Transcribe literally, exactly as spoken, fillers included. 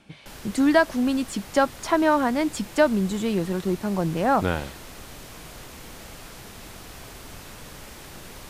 둘 다 국민이 직접 참여하는 직접 민주주의 요소를 도입한 건데요. 네.